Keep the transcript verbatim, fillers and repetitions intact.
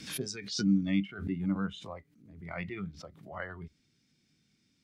physics and the nature of the universe like maybe I do. It's like, why are we